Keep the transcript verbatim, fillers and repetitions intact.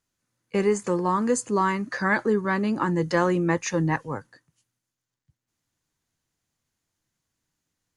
It is the longest line currently running on the Delhi Metro network.